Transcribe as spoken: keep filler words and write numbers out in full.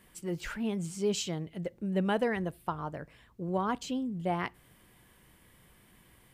The transition, the, the mother and the father, watching that